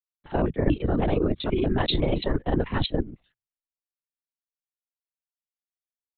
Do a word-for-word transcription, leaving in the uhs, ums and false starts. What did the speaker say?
Poetry is a language of the imagination and the passions.